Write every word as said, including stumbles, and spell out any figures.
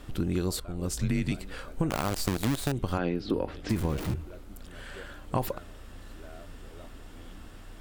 und ihres Hungers ledig und aßen süßen Brei, so oft sie wollten. Auf